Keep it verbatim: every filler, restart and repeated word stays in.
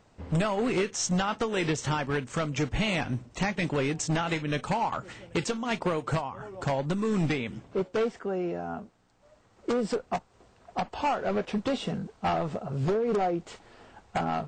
No, it's not the latest hybrid from Japan. Technically, it's not even a car. It's a micro car called the Moonbeam. It basically uh, is a, a part of a tradition of a very light uh,